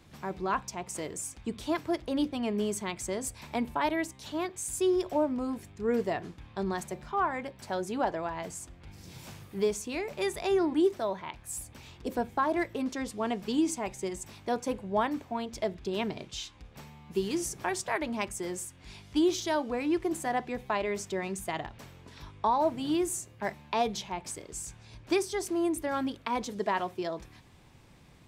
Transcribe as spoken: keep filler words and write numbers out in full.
are blocked hexes. You can't put anything in these hexes, and fighters can't see or move through them, unless a card tells you otherwise. This here is a lethal hex. If a fighter enters one of these hexes, they'll take one point of damage. These are starting hexes. These show where you can set up your fighters during setup. All these are edge hexes. This just means they're on the edge of the battlefield.